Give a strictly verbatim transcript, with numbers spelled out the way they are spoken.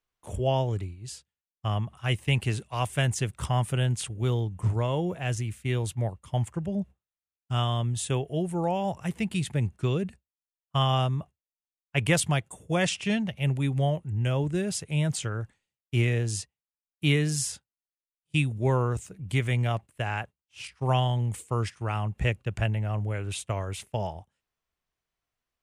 qualities. Um, I think his offensive confidence will grow as he feels more comfortable. Um, so overall, I think he's been good. Um, I guess my question, and we won't know this answer, is, is he worth giving up that strong first-round pick depending on where the Stars fall?